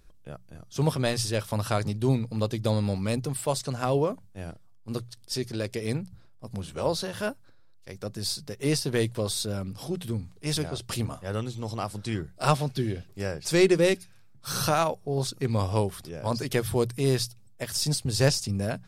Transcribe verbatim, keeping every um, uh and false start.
Ja, ja. Sommige mensen zeggen van, dat ga ik niet doen, omdat ik dan mijn momentum vast kan houden. Ja. Want dan zit ik er lekker in. Maar ik moest wel zeggen, kijk, dat is, de eerste week was um, goed te doen. De eerste week ja. was prima. Ja, dan is het nog een avontuur. Avontuur. Juist. Tweede week, chaos in mijn hoofd. Juist. Want ik heb voor het eerst, echt sinds mijn zestiende,